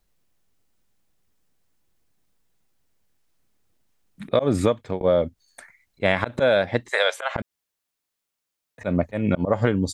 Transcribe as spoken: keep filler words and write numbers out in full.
اه بالظبط. هو يعني حتى حته، بس انا حبيت لما كان لما راحوا للمستشفى